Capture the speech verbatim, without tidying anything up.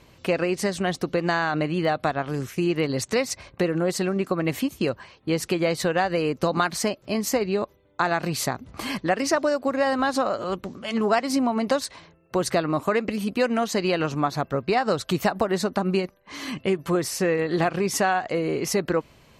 que reírse es una estupenda medida para reducir el estrés, pero no es el único beneficio, y es que ya es hora de tomarse en serio a la risa. La risa puede ocurrir además en lugares y momentos pues que a lo mejor en principio no serían los más apropiados. Quizá por eso también eh, pues eh, la risa eh, se propaga